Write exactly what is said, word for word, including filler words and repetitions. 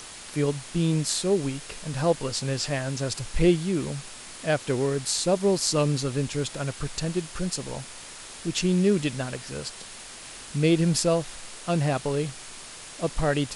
feel being so weak and helpless in his hands as to pay you, afterwards, several sums of interest on a pretended principal, which he knew did not exist, made himself, unhappily, a party to